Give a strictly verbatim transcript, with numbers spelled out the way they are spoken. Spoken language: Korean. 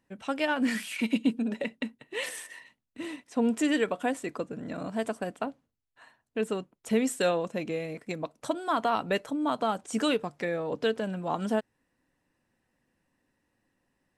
파괴하는 게임인데 정치질을 막 할 수 있거든요. 살짝 살짝. 그래서 재밌어요, 되게. 그게 막 턴마다, 매 턴마다 직업이 바뀌어요. 어떨 때는 뭐 암살